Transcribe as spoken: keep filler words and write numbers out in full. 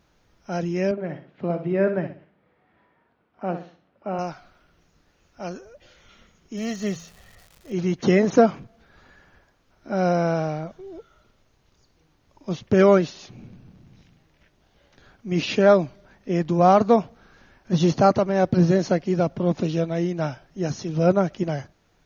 Ariane, Flaviane, a, a, a Isis e Vicenza, a, os peões Michel e Eduardo, registrar também a presença aqui da prof. Janaína e a Silvana aqui na